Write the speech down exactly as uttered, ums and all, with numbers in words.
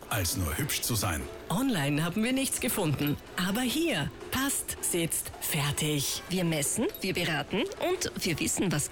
als nur hübsch zu sein. Online haben wir nichts gefunden. Aber hier, passt, sitzt, fertig. Wir messen, wir beraten und wir wissen, was